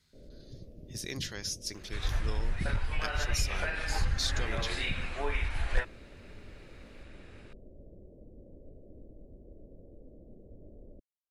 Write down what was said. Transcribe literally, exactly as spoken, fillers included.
His interests included law, natural science, astrology.